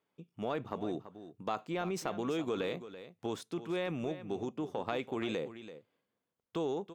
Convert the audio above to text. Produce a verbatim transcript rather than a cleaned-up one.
মই ভাবো বাকি আমি চাবলৈ গলে বস্তুটোৱে মোক বহুতো সহায় কৰিলে তো